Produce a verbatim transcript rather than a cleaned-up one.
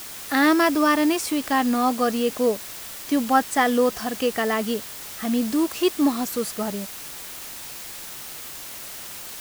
आमाद्वारा नै स्वीकार नगरिएको त्यो बच्चा लोथर्केका लागि हामी दुखित महसुस गर्यौँ।